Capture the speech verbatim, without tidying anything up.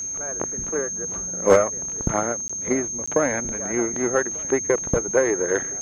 Glad it's been cleared. Well, I, he's my friend, and you, you heard him speak up the other day there.